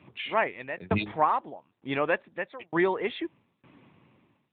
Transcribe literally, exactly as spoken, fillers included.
Right, and that's the problem. You know, that's that's a real issue.